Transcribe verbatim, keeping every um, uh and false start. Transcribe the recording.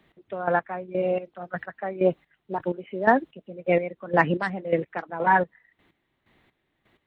toda la calle, todas nuestras calles, la publicidad que tiene que ver con las imágenes del carnaval